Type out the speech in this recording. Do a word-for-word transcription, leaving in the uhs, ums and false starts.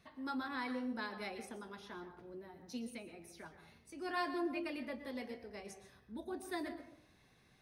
mamahaling bagay sa mga shampoo na ginseng extract. Siguradong dekalidad talaga to guys. Bukod sa nag